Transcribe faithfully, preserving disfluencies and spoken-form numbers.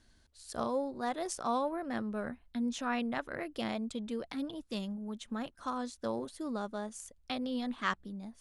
So let us all remember and try never again to do anything which might cause those who love us any unhappiness.